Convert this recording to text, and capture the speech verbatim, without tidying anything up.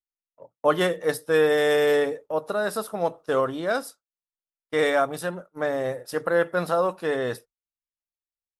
Oye, este, otra de esas como teorías que a mí se me me siempre he pensado que